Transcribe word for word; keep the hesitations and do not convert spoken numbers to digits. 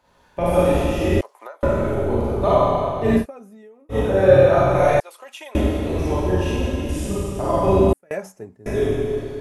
para fazer xixi, né, para ver o outro e tal, eles faziam é, atrás das cortinas. Então, uma cortina, isso é uma boa festa, entendeu?